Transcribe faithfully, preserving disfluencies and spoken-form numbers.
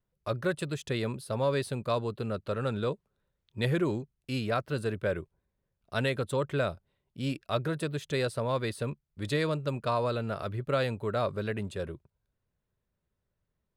అగ్రచతుష్టయం సమావేశం కాబోతున్న తరుణంలో నెహ్రూ ఈ యాత్ర జరిపారు. అనేక చోట్ల ఈ అగ్రచతుష్టయ సమావేశం విజయవంతం కావాలన్న అభిప్రాయం కూడా వెల్లడించారు.